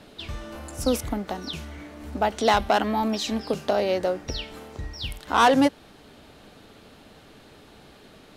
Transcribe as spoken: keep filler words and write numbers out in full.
చూసుకుంటాను. బట్టల వ్యాపారమో మిషన్ కుట్టో ఏదో ఒకటి. వాళ్ళ మీద